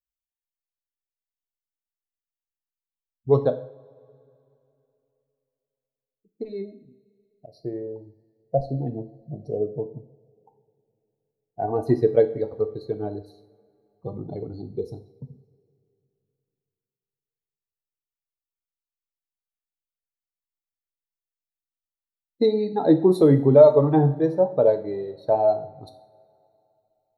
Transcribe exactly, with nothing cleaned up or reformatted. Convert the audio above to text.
Vota. Sí, hace casi un año, dentro de poco. Además hice prácticas profesionales con algunas empresas. Sí, no, el curso vinculaba con unas empresas para que ya, no sé,